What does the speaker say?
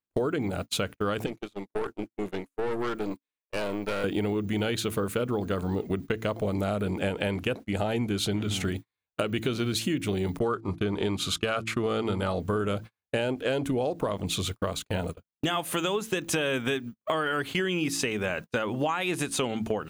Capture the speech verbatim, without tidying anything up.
supporting that sector, I think is important moving forward. And, and uh, you know, it would be nice if our federal government would pick up on that and, and, and get behind this industry mm-hmm. uh, because it is hugely important in, in Saskatchewan and Alberta and, and to all provinces across Canada. Now, for those that, uh, that are, are hearing you say that, uh, why is it so important?